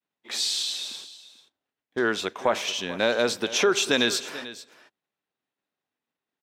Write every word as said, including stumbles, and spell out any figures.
Here's a question. As the church then is